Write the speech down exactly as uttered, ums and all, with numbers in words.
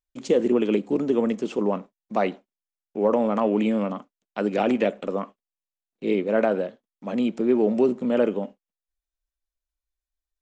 பேச்சு அதிர்வல்களை கூர்ந்து கவனித்து சொல்வான். பாய், ஓடவும் வேணாம், ஒளியும் வேணாம், அது காலி டாக்டர் தான். ஏய் விளையாடாத, மணி இப்போவே ஒம்போதுக்கு மேலே இருக்கும்.